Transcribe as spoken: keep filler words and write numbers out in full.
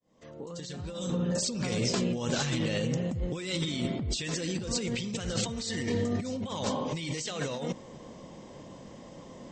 这首歌送给我的爱人，我愿意选择一个最平凡的方式拥抱你的笑容。